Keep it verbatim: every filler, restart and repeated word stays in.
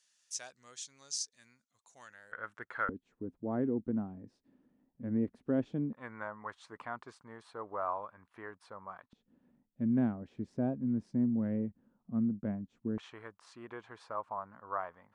sat motionless in a corner of the coach with wide open eyes, and the expression in them which the Countess knew so well and feared so much. And now she sat in the same way on the bench where she had seated herself on arriving.